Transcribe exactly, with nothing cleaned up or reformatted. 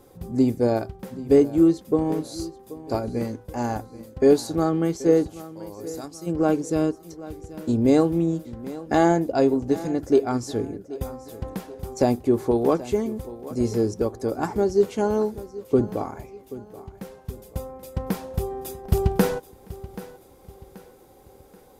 leave a bad response, type in a personal message or something like that, email me and I will definitely answer you. Thank you for watching. This is Doctor Ahmed's channel. Goodbye.